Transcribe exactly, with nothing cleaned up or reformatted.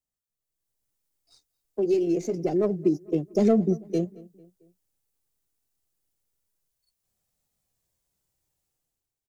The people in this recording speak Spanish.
Oye, Eliezer, ya los viste, ya los viste.